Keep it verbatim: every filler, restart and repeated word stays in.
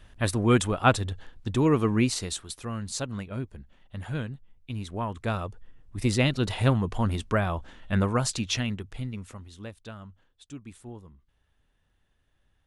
As the words were uttered, the door of a recess was thrown suddenly open, and Herne, in his wild garb, with his antlered helm upon his brow, and the rusty chain depending from his left arm, stood before them.